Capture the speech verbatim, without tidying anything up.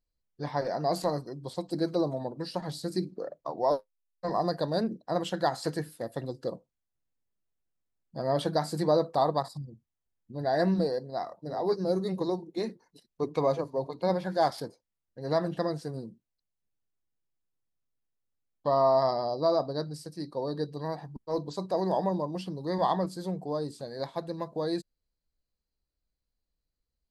دي حقيقة. أنا أصلا اتبسطت جدا لما مرموش راح السيتي ب- وأصلا أنا كمان أنا بشجع السيتي في في إنجلترا. يعني أنا بشجع السيتي بقالي بتاع أربع سنين، من أيام من, من أول ما يورجن كلوب جه. كنت بشجع كنت أنا بشجع السيتي، يعني ده من ثمان سنين. فلا لا بجد السيتي قوية جدا، أنا بحبها. واتبسطت أول ما عمر مرموش إنه جه وعمل سيزون كويس، يعني لحد ما كويس.